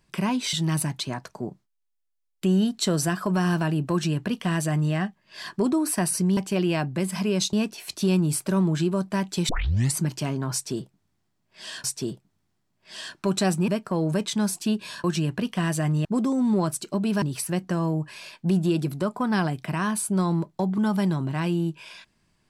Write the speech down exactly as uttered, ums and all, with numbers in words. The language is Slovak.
krajš na začiatku. Tí, čo zachovávali Božie prikázania, budú sa smietelia bezhriešnieť v tieni stromu života tešiť smrteľnosti. Počas vekov večnosti Božie prikázanie budú môcť obyvaných svetov vidieť v dokonale krásnom, obnovenom raji